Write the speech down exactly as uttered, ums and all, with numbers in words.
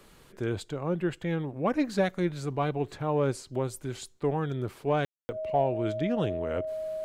this to understand what exactly does the Bible tell us was this thorn in the flesh that Paul was dealing with.